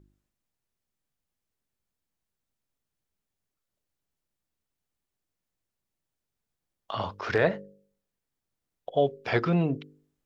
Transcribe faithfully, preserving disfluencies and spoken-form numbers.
아, 그래? 어, 백은